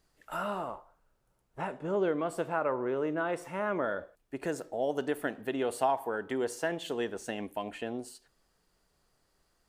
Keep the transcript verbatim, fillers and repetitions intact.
Oh, that builder must have had a really nice hammer. Because all the different video software do essentially the same functions.